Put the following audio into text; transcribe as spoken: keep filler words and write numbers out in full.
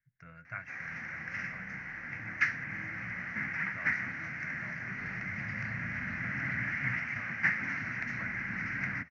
的大学